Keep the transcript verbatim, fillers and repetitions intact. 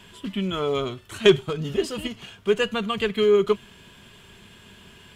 C'est une euh, très bonne idée, Sophie. Peut-être maintenant quelques...